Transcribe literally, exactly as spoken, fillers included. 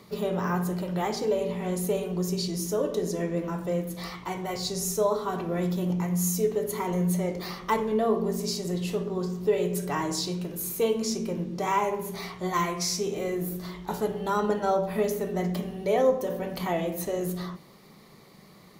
came out to congratulate her, saying Gusi she's so deserving of it and that she's so hardworking and super talented. And we know Gusi she's a triple threat, guys. She can sing, she can dance, like she is a phenomenal person that can nail different characters.